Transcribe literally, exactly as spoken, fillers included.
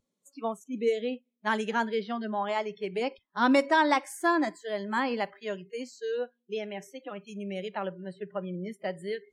qui vont se libérer dans les grandes régions de Montréal et Québec, en mettant l'accent naturellement et la priorité sur les M R C qui ont été énumérés par le monsieur le premier ministre, c'est-à-dire